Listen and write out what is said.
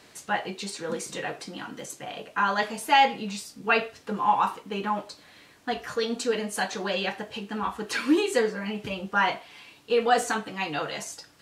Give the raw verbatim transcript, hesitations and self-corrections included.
but it just really stood out to me on this bag. Uh, like I said, you just wipe them off. They don't like cling to it in such a way you have to pick them off with tweezers or anything, but it was something I noticed.